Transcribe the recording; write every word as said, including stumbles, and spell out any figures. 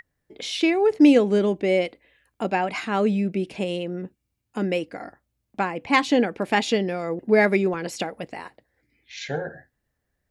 Share with me a little bit about how you became a maker, by passion or profession or wherever you want to start with that. Sure.